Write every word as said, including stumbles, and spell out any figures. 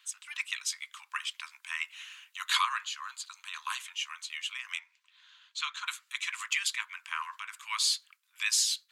It's ridiculous. A corporation doesn't pay your car insurance, it doesn't pay your life insurance usually. I mean, so it could have it could have reduced government power, but of course this